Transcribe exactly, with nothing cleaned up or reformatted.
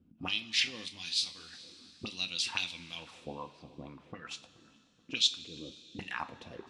I am sure of my supper, but let us have a mouthful of something first, just to give us an appetite.